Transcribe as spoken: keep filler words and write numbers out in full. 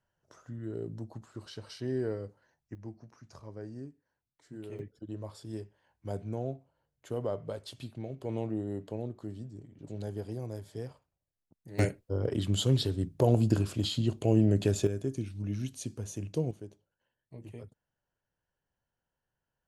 plus, euh, beaucoup plus recherchés euh, et beaucoup plus travaillés que, euh, Ok. que les Marseillais. Maintenant, tu vois, bah, bah, typiquement, pendant le, pendant le Covid, on n'avait rien à faire. Et, Ouais. euh, et je me souviens que j'avais pas envie de réfléchir, pas envie de me casser la tête, et je voulais juste c'est passer le temps, en fait. Et, bah, Ok.